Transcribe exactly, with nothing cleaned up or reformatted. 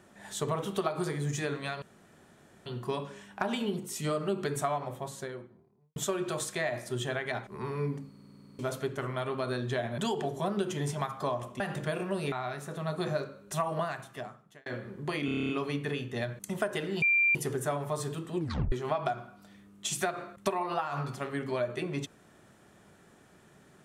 Soprattutto la cosa che succede al mio amico, all'inizio noi pensavamo fosse un solito scherzo, cioè raga, mm, aspettare una roba del genere. Dopo, quando ce ne siamo accorti, per noi è stata una cosa traumatica, cioè poi lo vedrete. Infatti all'inizio pensavamo fosse tutto un gioco, dicevo vabbè, ci sta trollando tra virgolette, invece